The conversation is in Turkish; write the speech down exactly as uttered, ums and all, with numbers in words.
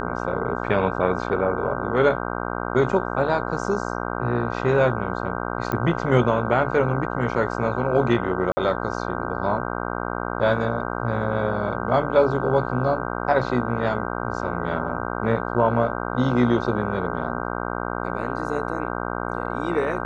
Mesela böyle piyano tarzı şeyler de vardı. Böyle böyle çok alakasız e, şeyler dinliyorum mesela. İşte Bitmiyor'dan, Ben Fero'nun Bitmiyor şarkısından sonra o geliyor böyle alakasız şekilde falan. Yani e, ben birazcık o bakımdan her şeyi dinleyen bir insanım yani. Ne kulağıma iyi geliyorsa dinlerim yani. Ya bence zaten ya iyi veya